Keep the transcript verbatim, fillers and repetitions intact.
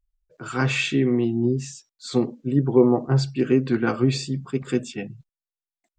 Rachéménis sont librement inspirés de la Russie pré-chrétienne.